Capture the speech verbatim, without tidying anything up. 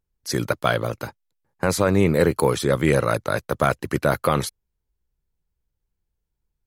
siltä päivältä. Hän sai niin erikoisia vieraita, että päätti pitää kans